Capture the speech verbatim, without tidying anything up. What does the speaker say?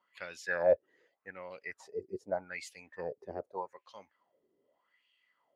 because uh, you know it's it, it's not a nice thing to to have to overcome.